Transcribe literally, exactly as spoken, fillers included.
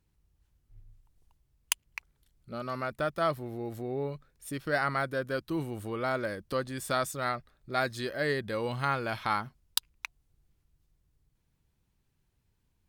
Nɔnɔmetata vovovowo si ƒe amadede to vovo la le tɔdzisasra la dzi eye ɖewo hã le xa.